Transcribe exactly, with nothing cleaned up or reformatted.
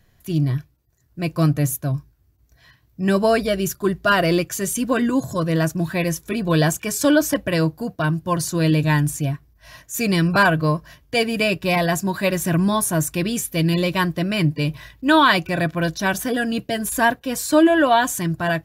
Tina me contestó: no voy a disculpar el excesivo lujo de las mujeres frívolas que solo se preocupan por su elegancia. Sin embargo, te diré que a las mujeres hermosas que visten elegantemente no hay que reprochárselo ni pensar que solo lo hacen para